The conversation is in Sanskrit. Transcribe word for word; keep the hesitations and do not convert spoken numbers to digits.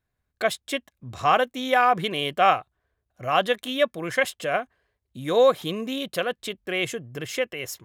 कश्चित् भारतीयाभिनेता, राजकीयपुरुषश्च यो हिन्दीचलच्चित्रेषु दृश्यते स्म।